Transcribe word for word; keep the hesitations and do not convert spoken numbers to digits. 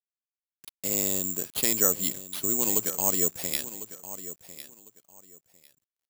and change our view. So we want to look at audio pan.